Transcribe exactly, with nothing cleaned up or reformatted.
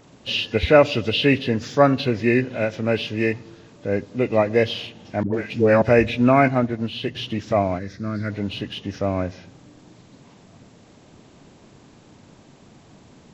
The shelves of the seat in front of you, uh, for most of you, they look like this, and we're on page nine hundred sixty-five. nine hundred sixty-five.